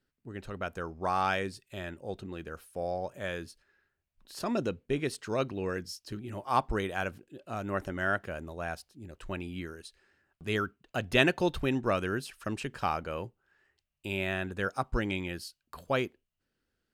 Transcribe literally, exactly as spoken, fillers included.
We're going to talk about their rise and ultimately their fall as some of the biggest drug lords to, you know, operate out of uh, North America in the last, you know, twenty years. They're identical twin brothers from Chicago, and their upbringing is quite